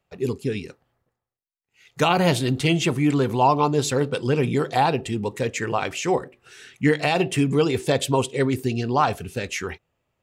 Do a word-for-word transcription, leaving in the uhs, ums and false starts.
It'll kill you. God has an intention for you to live long on this earth, but literally your attitude will cut your life short. Your attitude really affects most everything in life. It affects your